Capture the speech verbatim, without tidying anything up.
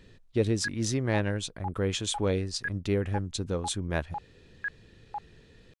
Yet his easy manners and gracious ways endeared him to those who met him.